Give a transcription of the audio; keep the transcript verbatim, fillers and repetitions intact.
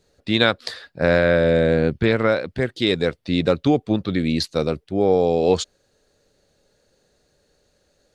eh, per, per chiederti dal tuo punto di vista, dal tuo